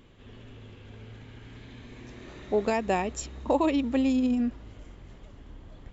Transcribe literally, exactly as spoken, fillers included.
угадать. Ой, блин.